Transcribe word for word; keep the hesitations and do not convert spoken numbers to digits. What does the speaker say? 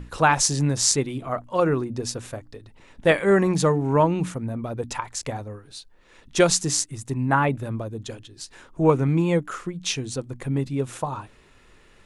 Classes in the city are utterly disaffected. Their earnings are wrung from them by the tax gatherers. Justice is denied them by the judges, who are the mere creatures of the Committee of Five.